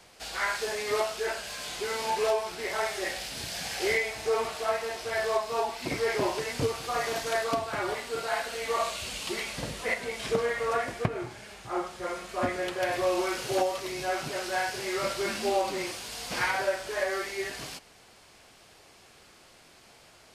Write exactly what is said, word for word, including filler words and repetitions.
Anthony Rupture, two blows behind it. In goes Simon Federal, no, she wriggles. In goes Simon Federal now. In goes Anthony Rupture. He's sticking to him like glue. Out comes Simon Federal with fourteen. Out comes Anthony Rupture with fourteen. And there he is.